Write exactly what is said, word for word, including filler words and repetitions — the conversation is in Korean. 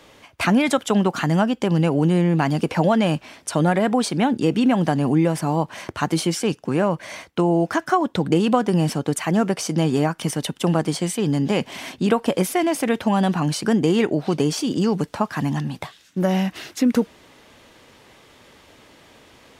당일 접종도 가능하기 때문에 오늘 만약에 병원에 전화를 해보시면 예비 명단에 올려서 받으실 수 있고요. 또 카카오톡, 네이버 등에서도 자녀 백신을 예약해서 접종받으실 수 있는데 이렇게 에스엔에스를 통하는 방식은 내일 오후 네 시 이후부터 가능합니다. 네, 지금 독